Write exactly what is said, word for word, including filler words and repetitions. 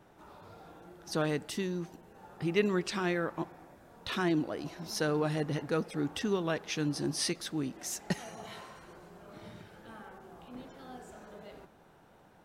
So I had two, he didn't retire timely, so I had to go through two elections in six weeks.